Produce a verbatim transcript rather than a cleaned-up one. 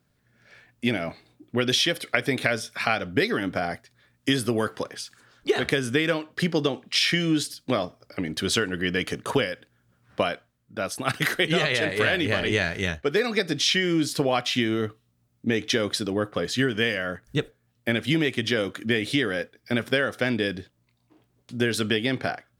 you know, where the shift I think has had a bigger impact is the workplace. Yeah. Because they don't, people don't choose, well, I mean, to a certain degree, they could quit, but that's not a great yeah, option yeah, for yeah, anybody. Yeah, yeah, yeah. But they don't get to choose to watch you make jokes at the workplace. You're there. Yep. And if you make a joke, they hear it. And if they're offended, there's a big impact.